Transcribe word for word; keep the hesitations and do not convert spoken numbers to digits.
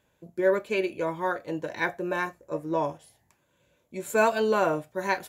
barricaded your heart in the aftermath of loss. You fell in love, perhaps